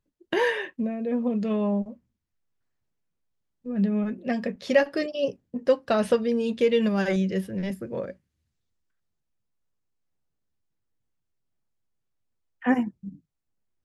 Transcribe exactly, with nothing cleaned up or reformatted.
なるほど。まあでも、なんか気楽にどっか遊びに行けるのはいいですね、すごい。はい。